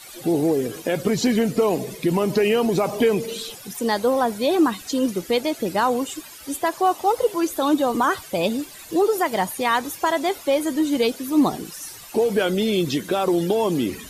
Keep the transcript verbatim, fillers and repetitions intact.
É preciso, então, que mantenhamos atentos. O senador Lazier Martins, do P D T gaúcho, destacou a contribuição de Omar Ferri, um dos agraciados para a defesa dos direitos humanos. Coube a mim indicar um nome